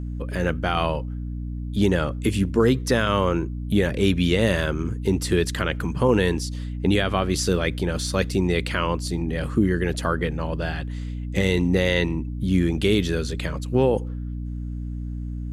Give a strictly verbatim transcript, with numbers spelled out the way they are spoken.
and about, you know, if you break down, you know, A B M into its kind of components, and you have obviously like, you know, selecting the accounts and, you know, who you're going to target and all that, and then you engage those accounts. Well,